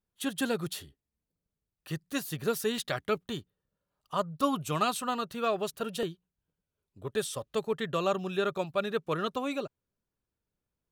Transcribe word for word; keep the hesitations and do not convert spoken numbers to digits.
ଆଶ୍ଚର୍ଯ୍ୟ ଲାଗୁଛି, କେତେ ଶୀଘ୍ର ସେହି ଷ୍ଟାର୍ଟଅପ୍‌ଟି ଆଦୌ ଜଣାଶୁଣା ନଥିବା ଅବସ୍ଥାରୁ ଯାଇ ଗୋଟେ ଶତ କୋଟି ଡଲାର ମୂଲ୍ୟର କମ୍ପାନୀରେ ପରିଣତ ହୋଇଗଲା।